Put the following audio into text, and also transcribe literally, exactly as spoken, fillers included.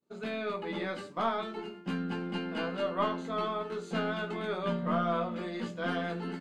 There'll be a smile, and the rocks on the sand will proudly stand.